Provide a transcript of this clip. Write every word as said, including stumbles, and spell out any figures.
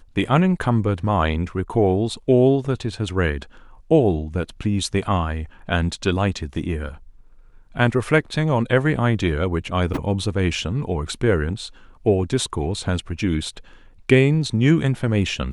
The unencumbered mind recalls all that it has read, all that pleased the eye and delighted the ear. And reflecting on every idea which either observation or experience or discourse has produced, gains new information